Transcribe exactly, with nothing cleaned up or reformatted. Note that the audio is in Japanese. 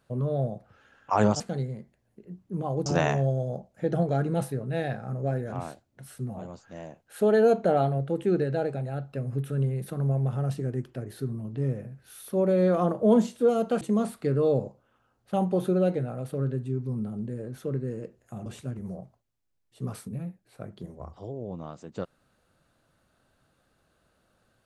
の、あります確かに、まあ、おあね。のヘッドホンがありますよね、あのワイヤレスはい。ありの。ますね。それだったらあの途中で誰かに会っても普通にそのまま話ができたりするので、それあの音質は私しますけど、散歩するだけならそれで十分なんで、それであのしたりもしますね、最近は。そうなんですね。じゃあ